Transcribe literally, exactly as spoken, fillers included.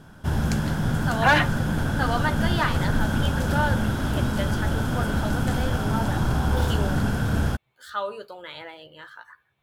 แต่ว่าแต่ว่ามันก็ใหญ่นะคะพี่มันก็เห็นกันชัดทุกคนเขาก็จะได้รู้ว่าแบบคิวเขาอยู่ตรงไหนอะไรอย่างเงี้ยค่ะ